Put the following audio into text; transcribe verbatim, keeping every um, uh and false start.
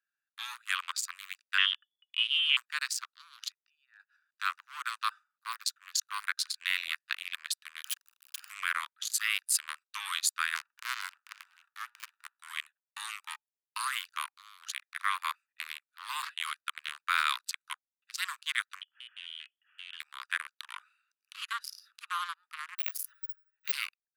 Ohjelmassa nimittäin on kädessä uusi tie tältä vuodelta kahdeskymmeneskahdeksas neljättä ilmestynyt numero seitsemäntoista ja kuin onko aika uusi raha, eli lahjoittaminen on pääotsikko. Ja sen on kirjoittanut Ilmaa, tervetuloa. Kiitos, kiva olla mukana radiossa. Hei,